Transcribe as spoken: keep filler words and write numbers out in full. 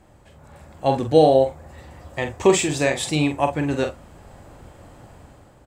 of the bowl and pushes that steam up into the